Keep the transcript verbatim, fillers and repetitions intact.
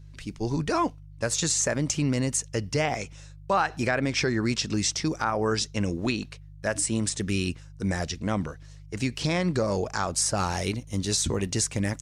people who don't. That's just seventeen minutes a day. But you got to make sure you reach at least two hours in a week. That seems to be the magic number. If you can go outside and just sort of disconnect